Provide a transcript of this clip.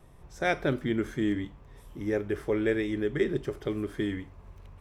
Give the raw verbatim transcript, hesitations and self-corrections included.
sa tampi no feewi yerde follere ina ɓeyda coftal no feewi